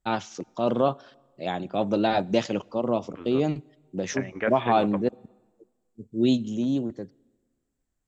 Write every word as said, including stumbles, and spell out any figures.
لاعب في القاره، يعني كافضل لاعب داخل القاره بالظبط. افريقيا. بشوف كان انجاز بصراحه حلو ان طبعا. ده تتويج ليه